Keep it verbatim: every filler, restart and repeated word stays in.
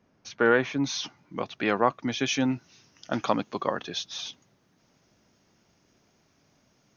Aspirations, well, to be a rock musician and comic book artist.